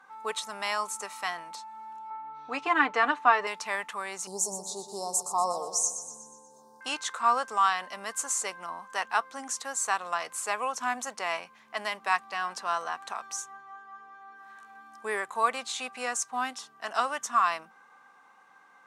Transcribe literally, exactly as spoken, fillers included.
which the males defend. We can identify their territories using the G P S collars. Each collared lion emits a signal that uplinks to a satellite several times a day and then back down to our laptops. We record each G P S point, and over time,